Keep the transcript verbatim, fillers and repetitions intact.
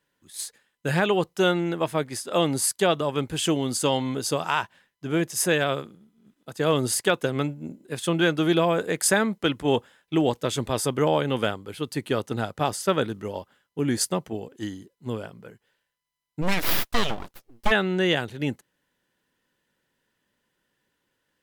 Den här låten var faktiskt önskad av en person som sa, äh, du behöver inte säga att jag önskat den, men eftersom du ändå vill ha exempel på låtar som passar bra i november så tycker jag att den här passar väldigt bra att lyssna på i november. Nästa låt, den är egentligen inte